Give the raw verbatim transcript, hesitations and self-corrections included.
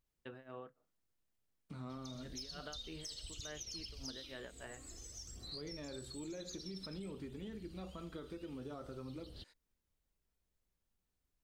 जब है और हाँ जब याद आती है स्कूल लाइफ की तो मज़ा ही आ जाता है। वही ना यार, स्कूल लाइफ कितनी फनी होती थी नहीं यार, कितना फन करते थे, मज़ा आता था मतलब।